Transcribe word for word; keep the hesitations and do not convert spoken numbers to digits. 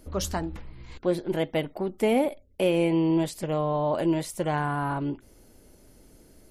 constante. Pues repercute en nuestro, en nuestra